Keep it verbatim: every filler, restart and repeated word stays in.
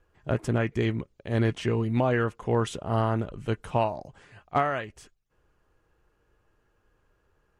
uh, tonight. Dave and it's Joey Meyer, of course, on the call. All right.